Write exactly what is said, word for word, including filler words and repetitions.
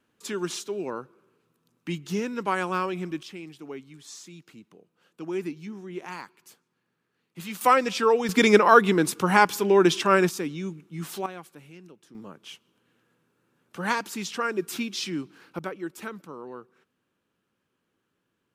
to restore, begin by allowing him to change the way you see people, the way that you react. If you find that you're always getting in arguments, perhaps the Lord is trying to say you, you fly off the handle too much. Perhaps he's trying to teach you about your temper, or